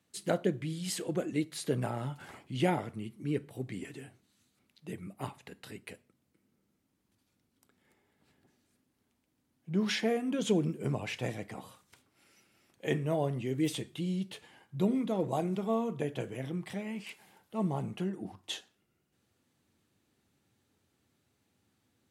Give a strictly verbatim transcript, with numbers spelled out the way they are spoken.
dat de Bies op het laatste na jaar niet meer probeerde, dem af te trekken. Du scheen de zon immer sterker. En na een gewisse tijd dong der wanderer, dat de warm kreeg, der mantel uit.